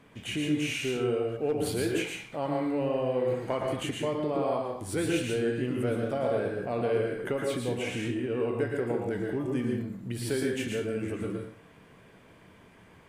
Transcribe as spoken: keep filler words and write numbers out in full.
cinci optzeci am participat la zeci de inventare ale cărților și obiectelor de cult din bisericile din județ.